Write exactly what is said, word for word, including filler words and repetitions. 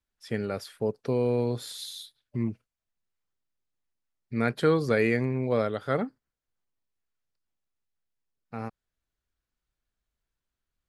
Si en las fotos, mm, Nachos de ahí en Guadalajara.